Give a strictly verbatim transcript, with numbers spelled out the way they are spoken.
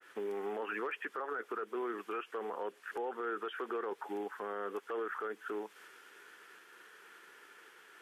Możliwości prawne, które były już zresztą od połowy zeszłego roku, zostały w końcu